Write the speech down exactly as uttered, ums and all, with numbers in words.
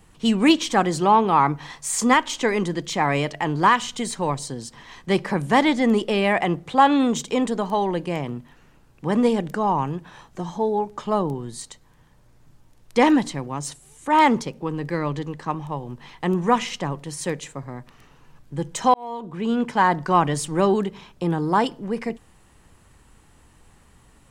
He reached out his long arm, snatched her into the chariot, and lashed his horses. They curvetted in the air and plunged into the hole again. When they had gone, the hole closed. Demeter was frantic when the girl didn't come home, and rushed out to search for her. The tall, green-clad goddess rode in a light wicker